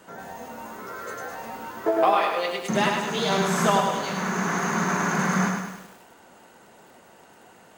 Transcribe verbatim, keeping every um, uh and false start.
Alright, when it gets back to me, I'm solving it.